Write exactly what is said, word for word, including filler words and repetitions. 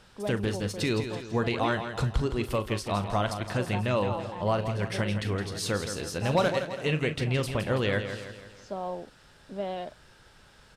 their business too, where they aren't completely focused on products because they know a lot of things are trending towards services. And I want to integrate to Neil's point earlier. So where